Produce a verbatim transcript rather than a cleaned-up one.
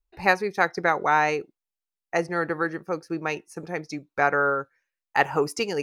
As we've talked about why, as neurodivergent folks, we might sometimes do better at hosting. Like